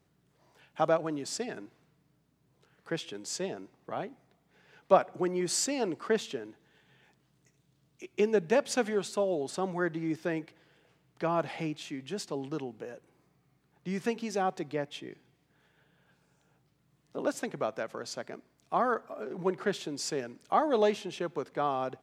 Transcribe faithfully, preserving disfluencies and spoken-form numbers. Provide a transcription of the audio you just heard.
How about when you sin? Christians sin, right? But when you sin, Christian, in the depths of your soul, somewhere do you think God hates you just a little bit? Do you think He's out to get you? Now, let's think about that for a second. Our, uh, when Christians sin, our relationship with God